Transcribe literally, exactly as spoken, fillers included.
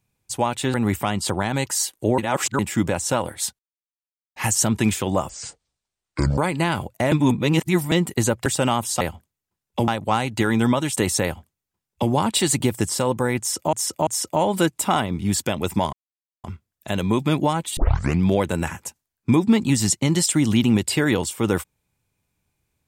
swatches and refined ceramics, or our true bestsellers, has something she'll love. Right now, Emboomin Mint is up to percent off sale. A why during their Mother's Day sale. A watch is a gift that celebrates all, all, all the time you spent with mom. And a Movement watch, more than that. Movement uses industry-leading materials for their